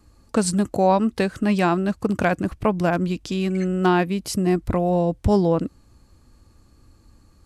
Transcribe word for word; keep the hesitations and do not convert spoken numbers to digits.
показником тих наявних конкретних проблем, які навіть не про полон.